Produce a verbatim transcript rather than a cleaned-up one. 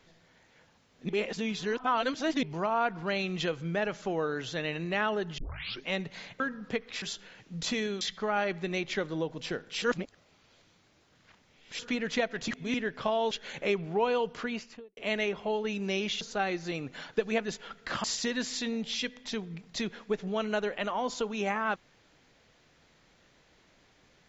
These are a broad range of metaphors and analogies and word pictures to describe the nature of the local church. First Peter chapter two, Peter calls a royal priesthood and a holy nation, emphasizing that we have this citizenship to, to with one another, and also we have